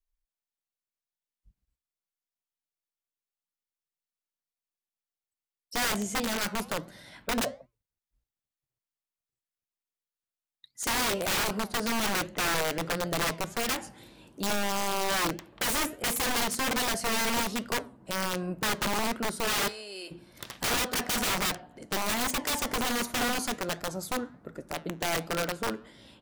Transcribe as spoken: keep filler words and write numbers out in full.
Sí, así se llama justo. Bueno, sí, eh, justo es donde te recomendaría que fueras. Y pues es, es en el sur de la Ciudad de México, eh, pero también incluso hay, hay otra casa, o sea, también esa casa que es la más famosa, que es la Casa Azul, porque está pintada de color azul.